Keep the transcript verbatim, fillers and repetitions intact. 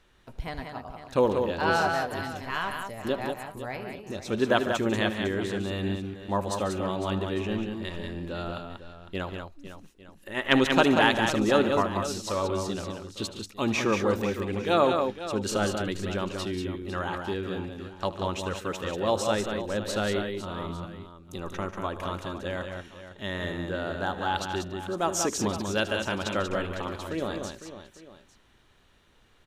A Pinnacle. Totally, yeah. Oh, that's fantastic. Yep, that's yep. great. Yeah, so I did that for two and a half years, and then Marvel started an online division, and uh, you know, you know, you know, you know, and was cutting back in some of the other departments. So I was, you know, just just unsure of where things were going to go. So I decided to make the jump to Interactive and help launch their first A O L site, their website. Um, you know, trying to provide content there. And uh, that lasted for about six months, because at that time I started writing comics freelance.